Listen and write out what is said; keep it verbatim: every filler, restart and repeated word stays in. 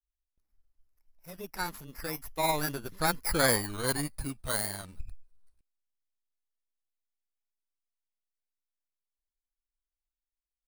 Heavy concentrates fall into the front tray, ready to pan.